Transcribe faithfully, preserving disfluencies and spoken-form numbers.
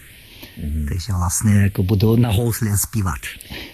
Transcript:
Mm. Takže vlastně jako budou na housle zpívat.